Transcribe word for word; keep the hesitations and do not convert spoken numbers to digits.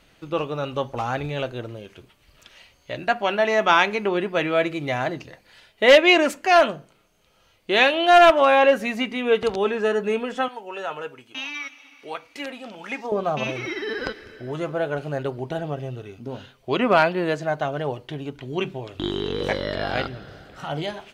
ഇത് തുറക്കുന്ന എന്തോ പ്ലാനിങ്ങുകളൊക്കെ ഇടുന്ന കേട്ടു. എൻ്റെ പൊന്നളിയ ബാങ്കിൻ്റെ ഒരു പരിപാടിക്ക് ഞാനില്ല. ഹെവി റിസ്ക്കാണ്. എങ്ങനെ പോയാലും സി സി ടി വി വെച്ച് പോലീസുകാർ നിമിഷങ്ങൾക്കുള്ളിൽ നമ്മളെ പിടിക്കും. ഒറ്റയടിക്ക് മുള്ളി പോകുന്നാ പറയുന്നത്. പൂജപ്പുര കിടക്കുന്ന എൻ്റെ കൂട്ടുകാരൻ പറഞ്ഞെന്ന് അറിയും, ഒരു ബാങ്ക് കേസിനകത്ത് അവനെ ഒറ്റയടിക്ക് തൂറിപ്പോയത്. അറിയാ